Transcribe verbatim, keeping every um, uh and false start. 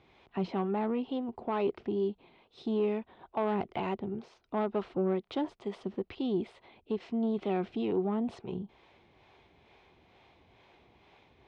I shall marry him quietly here or at Adams, or before a justice of the peace, if neither of you wants me."